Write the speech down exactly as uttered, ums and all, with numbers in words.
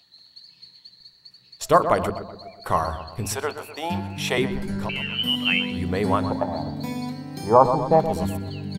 Start by car. Consider the theme, shape, color. You may want. Here are some samples of